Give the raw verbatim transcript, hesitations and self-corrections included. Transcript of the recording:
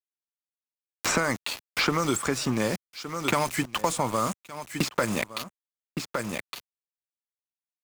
cinq chemin de Fraissinet, quarante-huit trois cent vingt, Hispagnac. Hispagnac.